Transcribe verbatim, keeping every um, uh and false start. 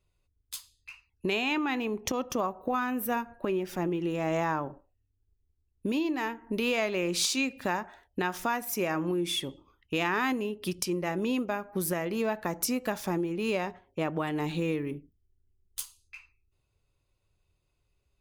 Neema ni mtoto wa kwanza kwenye familia yao. Mina ndiye aliyeshika nafasi ya mwisho, yaani kitinda mimba kuzaliwa katika familia ya Bwana Heri.